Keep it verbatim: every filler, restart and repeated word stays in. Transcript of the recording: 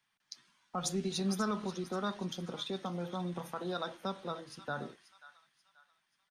Els dirigents de l'opositora concentració també es van referir a l'acte plebiscitari.